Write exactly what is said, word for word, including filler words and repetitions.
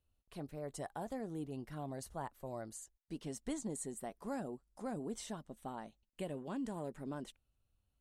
compared to other leading commerce platforms. Because businesses that grow, grow with Shopify. Get a one dollar per month